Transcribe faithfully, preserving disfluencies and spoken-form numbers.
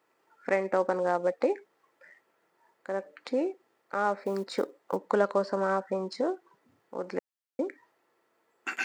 front open కాబట్టి correct half inch ఉక్కుల కోసం half inch వదిలేసి